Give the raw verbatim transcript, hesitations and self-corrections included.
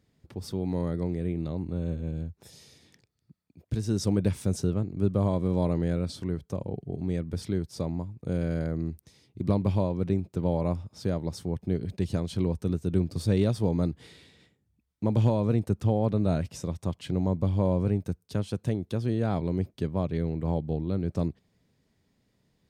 på så många gånger innan. Eh, precis som i defensiven. Vi behöver vara mer resoluta och, och mer beslutsamma. Eh, ibland behöver det inte vara så jävla svårt nu. Det kanske låter lite dumt att säga så, men man behöver inte ta den där extra touchen och man behöver inte kanske tänka så jävla mycket varje gång du har bollen, utan